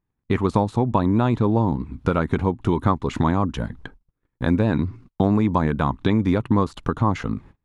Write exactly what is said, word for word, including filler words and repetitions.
It was also by night alone that I could hope to accomplish my object, and then only by adopting the utmost precaution